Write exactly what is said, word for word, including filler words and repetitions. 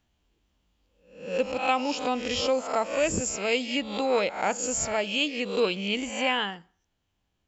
Да потому что он пришел в кафе со своей едой, а со своей едой нельзя.